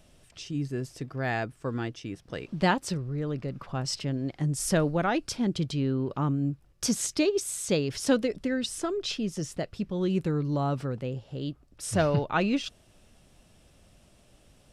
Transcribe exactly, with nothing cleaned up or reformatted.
cheeses to grab for my cheese plate? That's a really good question. And so what I tend to do um, to stay safe, so there, there are some cheeses that people either love or they hate. So I usually